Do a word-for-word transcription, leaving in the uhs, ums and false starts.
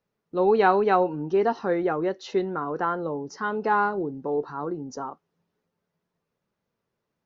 老友又唔記得去又一村牡丹路參加緩步跑練習